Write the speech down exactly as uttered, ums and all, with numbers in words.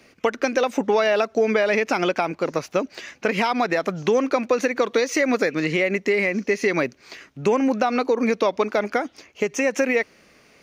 पटकन त्याला फुटवा यायला, कोंब यायला हे चांगलं काम करत असतं. तर ह्यामध्ये आता दोन कंपल्सरी करतोय, सेमच आहेत, म्हणजे हे आणि ते हे आणि ते सेम आहेत. दोन मुद्दा आमना करून घेतो आपण, कारण का ह्याचं ह्याचं रिॲक्ट